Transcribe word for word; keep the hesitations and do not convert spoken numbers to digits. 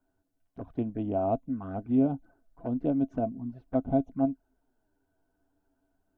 Doch den bejahrten Magier konnte er mit seinem Unsichtbarkeitsmantel